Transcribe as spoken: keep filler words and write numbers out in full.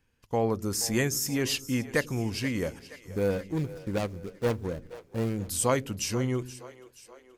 Escola de Ciências e Tecnologia da Universidade de Évora, em dezoito de junho